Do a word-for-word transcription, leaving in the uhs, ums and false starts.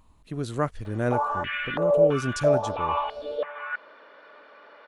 He was rapid and eloquent, but not always intelligible.